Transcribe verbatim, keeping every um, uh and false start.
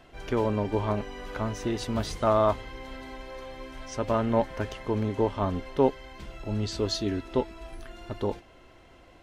今日のご飯完成しました。サバの炊き込みご飯とお味噌汁と、あと